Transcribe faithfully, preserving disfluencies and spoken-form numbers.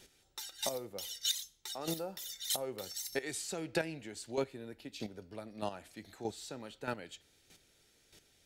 over, under, over. It is so dangerous working in the kitchen with a blunt knife. You can cause so much damage.